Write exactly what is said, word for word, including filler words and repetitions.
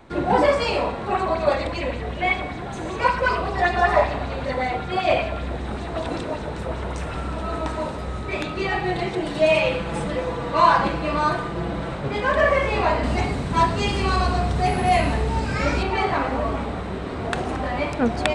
お写真を撮ることができるんですね。近くにこちらから入ってきていただいて、で息楽ですね、イエーイすることができます。で、撮った写真はですね、八景島の特製フレーム、ジンベエザメの方ですね。